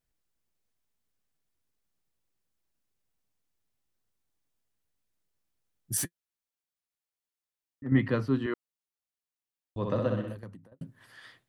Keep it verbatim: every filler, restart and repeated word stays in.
Sí, en mi caso yo, Bogotá también la capital.